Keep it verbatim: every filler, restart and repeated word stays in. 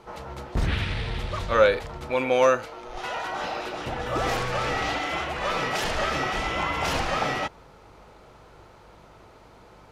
Alright, one more.